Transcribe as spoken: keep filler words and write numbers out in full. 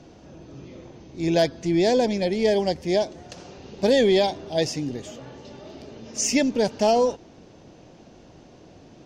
y la actividad de la minería era una actividad previa a ese ingreso. Siempre ha estado